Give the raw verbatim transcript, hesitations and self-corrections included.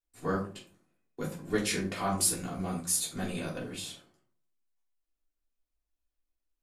worked with Richard Thompson amongst many others.